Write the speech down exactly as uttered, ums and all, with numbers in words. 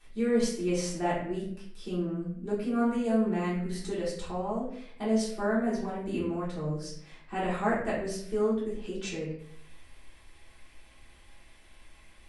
Eurystheus, that weak king, looking on the young man who stood as tall and as firm as one of the immortals, had a heart that was filled with hatred.